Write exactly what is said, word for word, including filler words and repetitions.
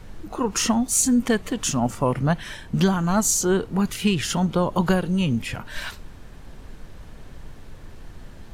krótszą, syntetyczną formę, dla nas łatwiejszą do ogarnięcia.